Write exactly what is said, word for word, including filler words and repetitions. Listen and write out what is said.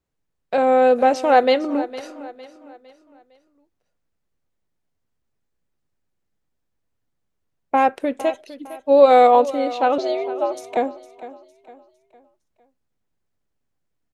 Euh, bah, sur la même loupe. Bah, peut-être qu'il faut euh, en télécharger une dans ce cas.